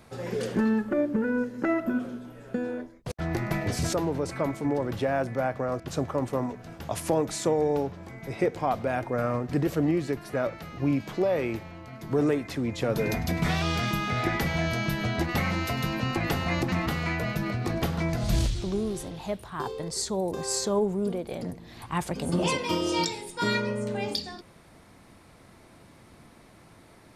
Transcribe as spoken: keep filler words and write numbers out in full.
Some of us come from more of a jazz background. Some come from a funk, soul, a hip-hop background. The different musics that we play relate to each other. Blues and hip-hop and soul is so rooted in African music.